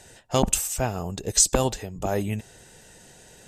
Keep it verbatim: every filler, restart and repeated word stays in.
helped found expelled him by